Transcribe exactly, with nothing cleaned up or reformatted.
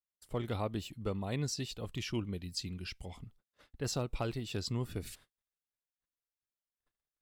Folge habe ich über meine Sicht auf die Schulmedizin gesprochen. Deshalb halte ich es nur für